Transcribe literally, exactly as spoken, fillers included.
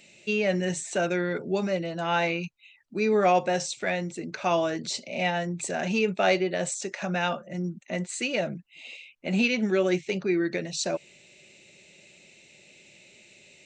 He and this other woman and I, we were all best friends in college, and uh, he invited us to come out and and see him. And he didn't really think we were going to show